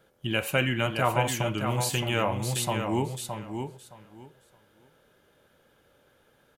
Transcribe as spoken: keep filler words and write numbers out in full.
Il a fallu l'intervention de Monseigneur Monsango